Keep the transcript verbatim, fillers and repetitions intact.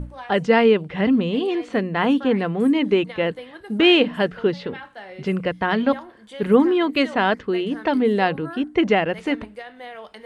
अजायब घर में इन सन्नाई के नमूने देखकर बेहद खुश हूँ, जिनका ताल्लुक रोमियो के साथ हुई तमिलनाडु की तिजारत से था।